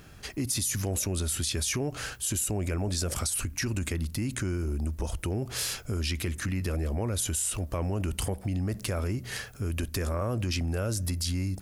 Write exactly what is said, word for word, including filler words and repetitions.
Et de ces subventions aux associations, ce sont également des infrastructures de qualité que nous portons. Euh, j'ai calculé dernièrement, là, ce sont pas moins de trente mille mètres carrés euh, de terrain, de gymnase dédiés